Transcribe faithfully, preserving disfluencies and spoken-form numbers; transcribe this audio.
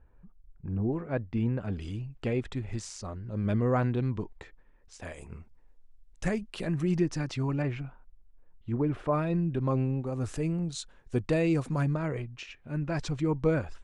Nur ad-Din Ali gave to his son a memorandum book, saying, "Take and read it at your leisure. You will find, among other things, the day of my marriage and that of your birth.